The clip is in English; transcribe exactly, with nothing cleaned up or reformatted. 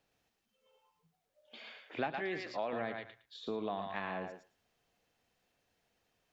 Flattery is all right so long as